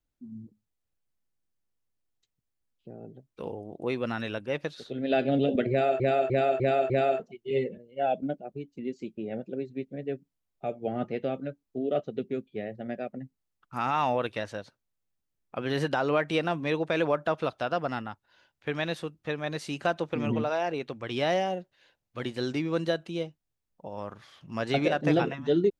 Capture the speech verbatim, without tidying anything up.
हम्म, चलो। तो वही बनाने लग गए फिर। तो कुल मिला के मतलब बढ़िया बढ़िया बढ़िया बढ़िया बढ़िया चीजें, या आपने काफी चीजें सीखी है मतलब इस बीच में, जब आप वहां थे तो आपने पूरा सदुपयोग किया है समय का आपने। हाँ और क्या सर। अब जैसे दाल बाटी है ना, मेरे को पहले बहुत टफ लगता था बनाना। फिर मैंने सु फिर मैंने सीखा तो फिर मेरे को हम्म। लगा यार ये तो बढ़िया है यार, बड़ी जल्दी भी बन जाती है और मजे भी अच्छा आते हैं मतलब खाने में। जल्दी